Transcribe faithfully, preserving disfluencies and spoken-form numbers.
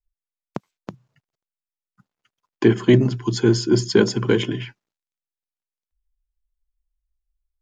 Der Friedensprozess ist sehr zerbrechlich.